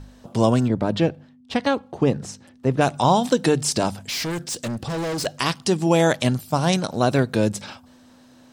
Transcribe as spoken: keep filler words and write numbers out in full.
Blowing your budget? Check out Quince. They've got all the good stuff, shirts and polos, activewear, and fine leather goods,